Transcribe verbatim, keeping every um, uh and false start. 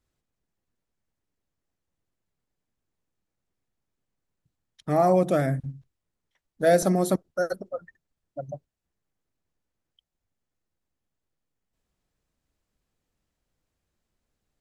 हाँ वो तो है। जैसा मौसम होता है तो